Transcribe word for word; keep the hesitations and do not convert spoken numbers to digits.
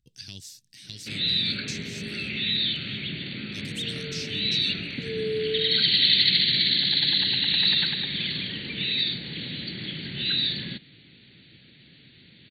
health, healthy way to frame. Like it's not changing.